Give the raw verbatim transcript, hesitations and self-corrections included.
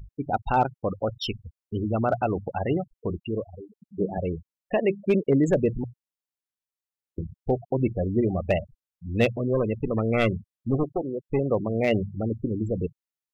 pick a park for Ochik, the Higamar Alo for Areo, for the Puro de Areo. Can the Queen Elizabeth Poke Odika Yuma Bear, Ne Onyo and Yapino Mangan, Nuko Yapendo Mangan, Manikin Elizabeth,